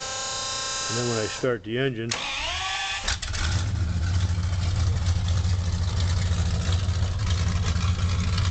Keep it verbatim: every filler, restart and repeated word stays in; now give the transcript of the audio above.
And then when I start the engine,